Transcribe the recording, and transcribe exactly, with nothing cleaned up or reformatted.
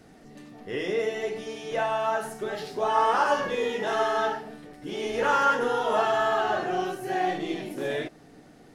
Egiazko eskualdunak tiranoa